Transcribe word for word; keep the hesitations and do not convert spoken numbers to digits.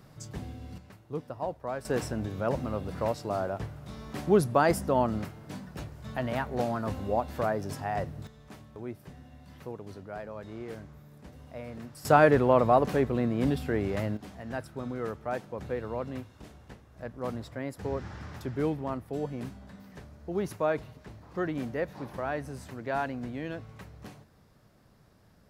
Look, the whole process and development of the crossloader was based on an outline of what Frasers had. We thought it was a great idea, and, and so did a lot of other people in the industry, and, and that's when we were approached by Peter Rodney at Rodney's Transport to build one for him. Well, we spoke pretty in depth with Frasers regarding the unit.